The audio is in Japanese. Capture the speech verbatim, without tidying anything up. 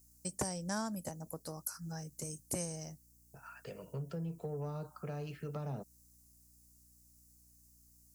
りたいなみたいなことは考えていて、あでも本当にこうワークライフバランス